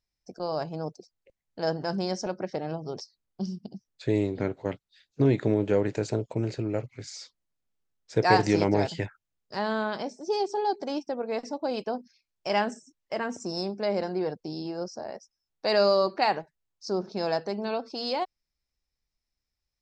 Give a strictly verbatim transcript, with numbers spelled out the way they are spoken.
Tipo, es inútil. Los, los niños solo prefieren los dulces. Sí, tal cual. No, y como ya ahorita están con el celular, pues se Ah, perdió sí, la claro. magia. Ah, es, sí, eso es lo triste, porque esos jueguitos eran, s- eran simples, eran divertidos, ¿sabes? Pero claro, surgió la tecnología